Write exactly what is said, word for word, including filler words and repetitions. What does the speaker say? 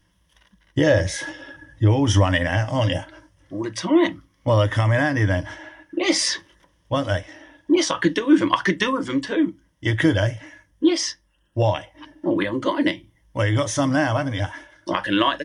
Yes. You're always running out, aren't you? All the time. Well, they come in handy then. Yes. Won't they? Yes, I could do with them. I could do with them too. You could, eh? Yes. Why? Well, we haven't got any. Well, you got some now, haven't you? Well, I can light the